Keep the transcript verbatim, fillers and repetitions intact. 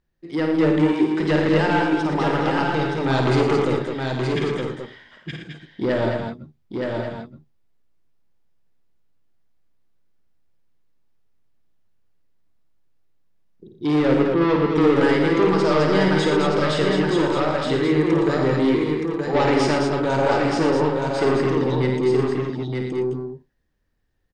yang jadi kejar-kejaran sama anak-anaknya. Nah di situ tuh, nah di situ tuh. Ya, ya. Iya betul betul. Nah ini tuh masalahnya national treasure itu Pak. Jadi itu udah jadi warisan negara itu, hasil itu gitu gitu.